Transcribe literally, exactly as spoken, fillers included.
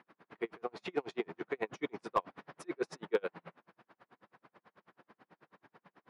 可以非常系统性的就可以很确定知道这个是一个